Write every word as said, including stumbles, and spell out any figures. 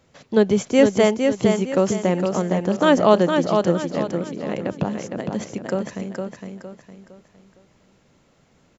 No, they still no, send still physical send stamps on letters. Now it's all the digital stamps, like the plastic, like the sticker kind.